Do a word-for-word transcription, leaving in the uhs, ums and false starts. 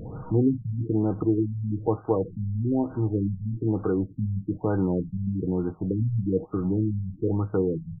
Мы незамедлительно привели посла но незамедлительно провести специальное пленарное заседание для обсуждения реформы Совета.